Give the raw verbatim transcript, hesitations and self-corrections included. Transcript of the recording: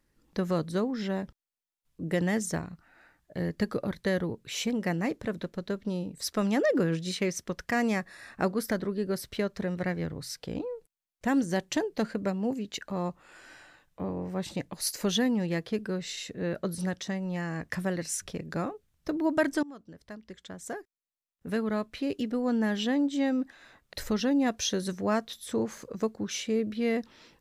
dowodzą, że geneza tego orderu sięga najprawdopodobniej wspomnianego już dzisiaj spotkania Augusta drugiego z Piotrem w Rawie Ruskiej. Tam zaczęto chyba mówić o, o właśnie o stworzeniu jakiegoś odznaczenia kawalerskiego. To było bardzo modne w tamtych czasach w Europie i było narzędziem tworzenia przez władców wokół siebie